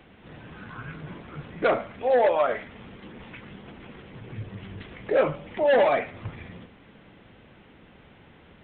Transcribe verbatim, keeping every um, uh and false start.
Good boy. Good boy.